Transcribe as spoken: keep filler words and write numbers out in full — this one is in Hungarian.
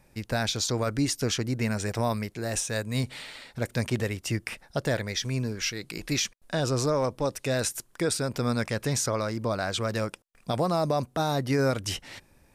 Szóval biztos, hogy idén azért van mit leszedni, rögtön kiderítjük a termés minőségét is. Ez a Zava Podcast, köszöntöm Önöket, én Szalai Balázs vagyok. A vonalban Pál György,